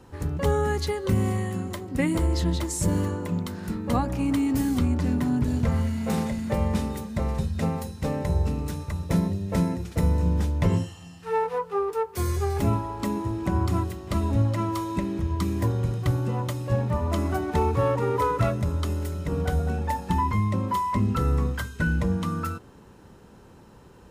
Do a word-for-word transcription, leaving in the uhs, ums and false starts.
Lua de mel, beijo de sol, walking in a winter wonderland.